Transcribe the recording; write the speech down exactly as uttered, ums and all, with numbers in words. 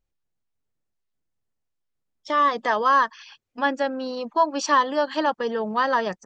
ใช่แต่ว่ามันจะมีพวกวิชาเลือกให้เราไปลงว่าเราอยาก